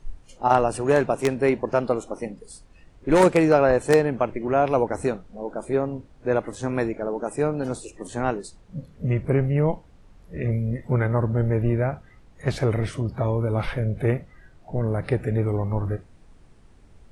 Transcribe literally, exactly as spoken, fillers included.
a la seguridad del paciente y, por tanto, a los pacientes. Y luego he querido agradecer en particular la vocación, la vocación de la profesión médica, la vocación de nuestros profesionales. Mi premio, en una enorme medida, es el resultado de la gente con la que he tenido el honor de